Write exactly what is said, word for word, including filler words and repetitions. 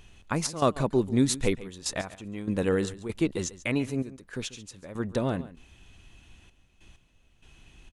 I saw a couple of newspapers this afternoon that are as wicked as anything that the Christians have ever done.